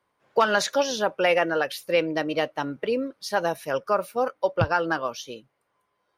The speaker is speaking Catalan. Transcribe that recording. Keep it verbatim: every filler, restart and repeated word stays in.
Quan les coses apleguen a l'extrem de mirar tan prim, s'ha de fer el cor fort o plegar el negoci.